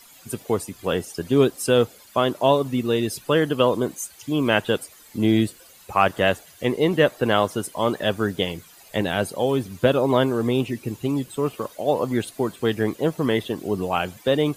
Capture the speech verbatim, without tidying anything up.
It's, of course, the place to do it. So find all of the latest player developments, team matchups, news, podcasts, and in-depth analysis on every game. And as always, BetOnline remains your continued source for all of your sports wagering information with live betting,